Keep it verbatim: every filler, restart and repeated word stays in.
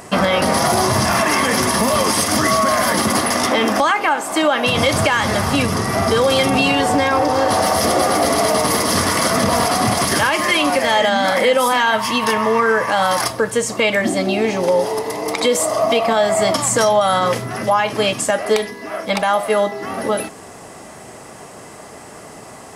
Anything. Not even close, freakbag. And Black Ops two, I mean, it's gotten a few billion views now. And I think that uh, it'll have even more uh, participators than usual, just because it's so uh, widely accepted in Battlefield. What?